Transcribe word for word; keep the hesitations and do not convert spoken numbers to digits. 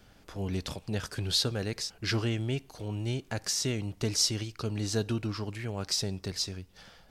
Pour les trentenaires que nous sommes, Alex, j'aurais aimé qu'on ait accès à une telle série comme les ados d'aujourd'hui ont accès à une telle série.